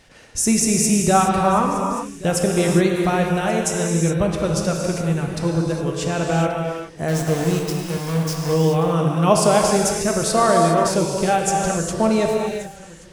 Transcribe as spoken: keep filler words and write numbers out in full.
C C C dot com. That's going to be a great five nights, and then we've got a bunch of other stuff cooking in October that we'll chat about as the week and months roll on. And also, actually in September, sorry, we've also got September twentieth.